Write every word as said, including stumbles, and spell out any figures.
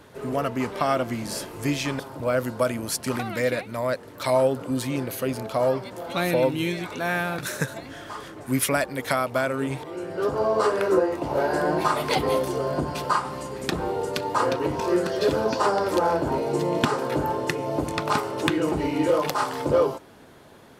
We want to be a part of his vision while everybody was still in bed at night, cold. We was here in the freezing cold. Playing fog. The music loud. We flattened the car battery. We don't need them, no.